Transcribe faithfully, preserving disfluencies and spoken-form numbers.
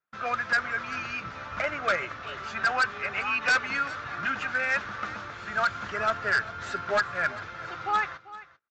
Going to W W E anyway. So you know what? In A E W, New Japan, so you know what? Get out there. Support them. Support.